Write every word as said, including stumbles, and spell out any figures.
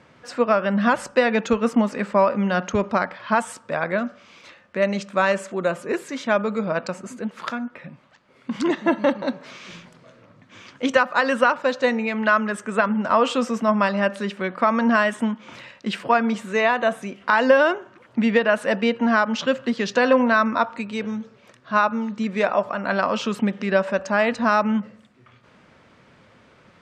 Geschäftsführerin Haßberge Tourismus e V im Naturpark Haßberge. Wer nicht weiß, wo das ist, ich habe gehört, das ist in Franken. Ich darf alle Sachverständigen im Namen des gesamten Ausschusses noch mal herzlich willkommen heißen. Ich freue mich sehr, dass Sie alle, wie wir das erbeten haben, schriftliche Stellungnahmen abgegeben haben, die wir auch an alle Ausschussmitglieder verteilt haben.